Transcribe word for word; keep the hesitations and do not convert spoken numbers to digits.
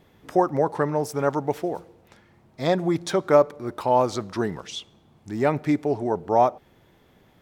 deport more criminals than ever before. And we took up the cause of Dreamers, the young people who were brought